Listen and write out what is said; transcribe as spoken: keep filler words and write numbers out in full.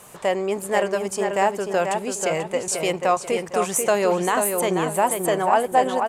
Ten Międzynarodowy Dzień Teatru to oczywiście święto tych, którzy stoją na scenie, za sceną, ale także